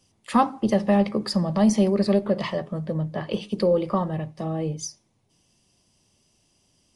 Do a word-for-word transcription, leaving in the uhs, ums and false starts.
Trump pidas vajalikuks oma naise juuresolekule tähelepanu tõmmata, ehkki too oli kaamerata ees.